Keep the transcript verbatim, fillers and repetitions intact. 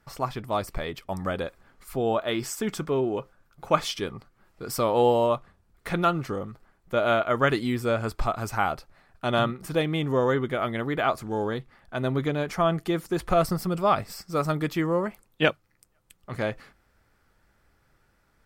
slash advice page on Reddit for a suitable question that so or conundrum that a, a Reddit user has put, has had. And um, mm. today, me and Rory, we're go- I'm going to read it out to Rory, and then we're going to try and give this person some advice. Does that sound good to you, Rory? Yep. Okay.